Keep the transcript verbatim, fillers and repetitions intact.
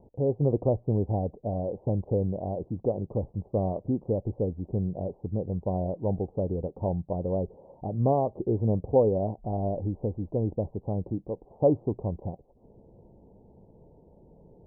here's another question we've had uh, sent in. Uh, if you've got any questions for our future episodes, you can uh, submit them via rombalds radio dot com, by the way. Uh, Mark is an employer uh, who says he's done his best to try and keep up social contacts.